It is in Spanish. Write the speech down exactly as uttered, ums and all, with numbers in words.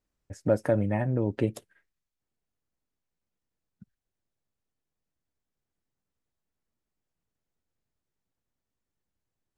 ¿Vas caminando o qué?